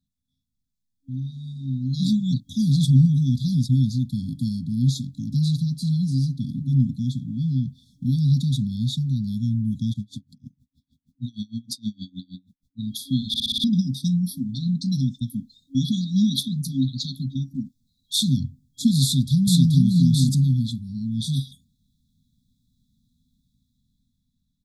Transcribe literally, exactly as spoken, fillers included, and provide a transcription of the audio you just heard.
嗯，他是他也是从幕后，他以前也是给给别人写歌，但是他之前一直是给一个女歌手，我忘了我忘了他叫什么，香港的一个女歌手写的。嗯，这嗯确实真的很有天赋，真的真的很有天赋。我说你有创造力还是要看天赋。是的，确实是，他是他是真的很喜欢，我是。